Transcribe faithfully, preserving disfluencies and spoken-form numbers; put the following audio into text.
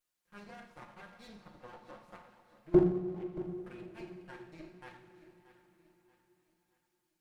ทายาทสามารถยื่นคำร้องต่อศาลหรือให้ศาล